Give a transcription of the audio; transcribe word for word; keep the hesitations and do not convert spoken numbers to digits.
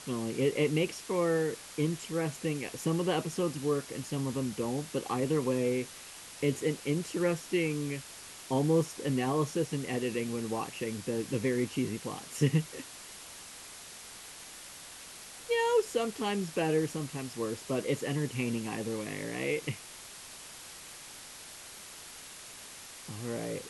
So like, it, it makes for interesting... Some of the episodes work and some of them don't, but either way, it's an interesting almost analysis and editing when watching the, the very cheesy plots. You know, sometimes better, sometimes worse, but it's entertaining either way, right? Alright,